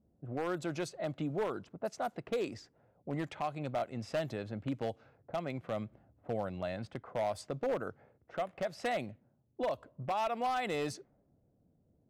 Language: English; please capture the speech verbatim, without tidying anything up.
words are just empty words. But that's not the case when you're talking about incentives and people coming from foreign lands to cross the border. Trump kept saying, look, bottom line is